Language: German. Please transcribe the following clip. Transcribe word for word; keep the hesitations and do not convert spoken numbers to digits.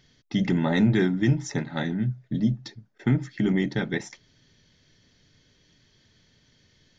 Die Gemeinde Wintzenheim liegt fünf Kilometer westlich.